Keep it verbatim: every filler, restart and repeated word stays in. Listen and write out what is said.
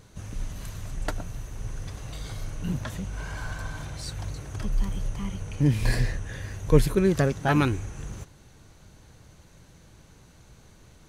Ditarik-tarik. Kursiku nih tarik taman.